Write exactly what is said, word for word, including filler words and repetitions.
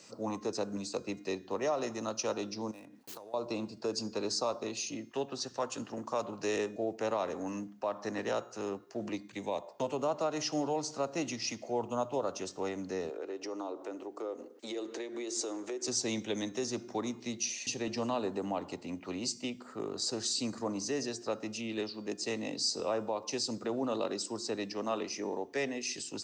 unități administrativ-teritoriale din acea regiune sau alte entități interesate și totul se face într-un cadru de cooperare, un parteneriat public-privat. Totodată are și un rol strategic și coordonator acest O M D regional, pentru că el trebuie să învețe să implementeze politici regionale de marketing turistic, să-și sincronizeze strategiile județene, să aibă acces împreună la resurse regionale și europene și